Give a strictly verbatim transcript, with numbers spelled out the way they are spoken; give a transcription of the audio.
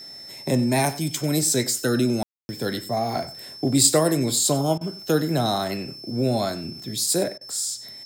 and Matthew twenty-six, thirty-one through thirty-five. We'll be starting with Psalm thirty-nine, one through six.